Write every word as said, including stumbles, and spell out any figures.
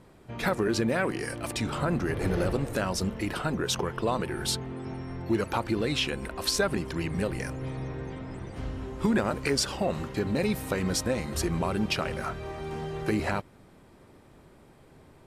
covers an area of two hundred eleven thousand eight hundred square kilometers with a population of seventy-three million. Hunan is home to many famous names in modern China. They have